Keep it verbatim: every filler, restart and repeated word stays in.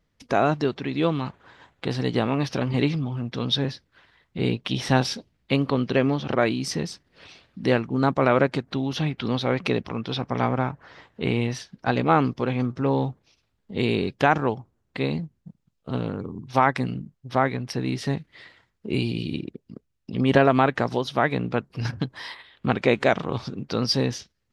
dictadas de otro idioma, que se le llaman extranjerismos. Entonces, eh, quizás encontremos raíces de alguna palabra que tú usas y tú no sabes que de pronto esa palabra es alemán. Por ejemplo, eh, carro, que eh, Wagen, Wagen se dice, y, y mira la marca Volkswagen, but- marca de carro. Entonces,